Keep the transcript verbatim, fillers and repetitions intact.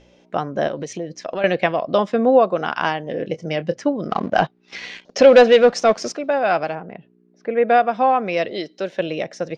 och beslutsfattande, vad det nu kan vara. De förmågorna är nu lite mer betonande. Tror du att vi vuxna också skulle behöva öva det här mer? Skulle vi behöva ha mer ytor för lek så att vi